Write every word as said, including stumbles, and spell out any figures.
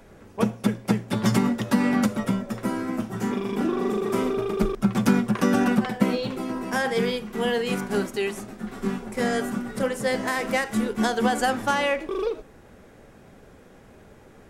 On every one of these posters, cause Tony said I got to, otherwise I'm fired.